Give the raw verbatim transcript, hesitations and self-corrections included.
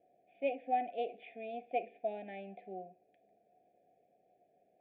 six one eight three six four nine two.